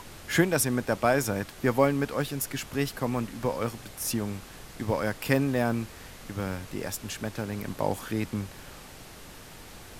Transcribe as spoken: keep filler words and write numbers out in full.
Schön, dass ihr mit dabei seid. Wir wollen mit euch ins Gespräch kommen und über eure Beziehung, über euer Kennenlernen, über die ersten Schmetterlinge im Bauch reden